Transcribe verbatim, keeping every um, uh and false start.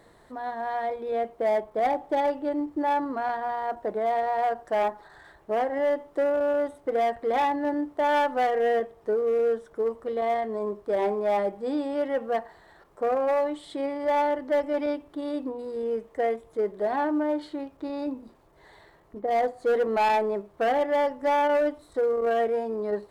Liepia nama praka, vartus prekleminta, vartus kukleminti nedirba, koši verda grekinį, kasidama šikinį, bet ir mani paragaut su varinius